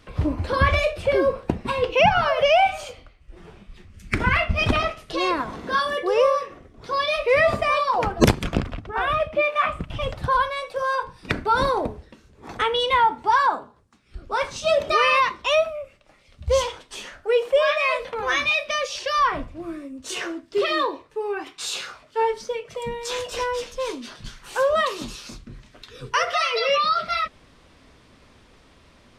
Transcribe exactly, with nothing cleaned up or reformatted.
Turn it to a Here it is. My pickaxe can yeah. go into a turn it Here's to a boat. My pickaxe can turn into a boat. I mean a boat. Let's shoot that. In the we when, is, when is the shot? One, two, three, two. four, five, six, seven, eight, nine, ten, eleven. Okay, we